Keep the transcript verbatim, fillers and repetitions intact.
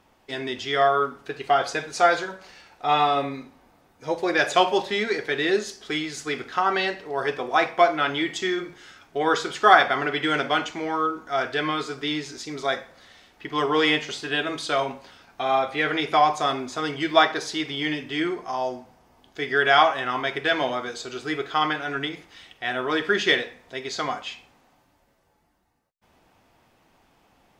in the G R fifty-five synthesizer. Um, hopefully that's helpful to you. If it is, please leave a comment or hit the like button on YouTube or subscribe. I'm going to be doing a bunch more uh, demos of these. It seems like people are really interested in them. So uh, if you have any thoughts on something you'd like to see the unit do, I'll figure it out and I'll make a demo of it. So just leave a comment underneath, and I really appreciate it. Thank you so much.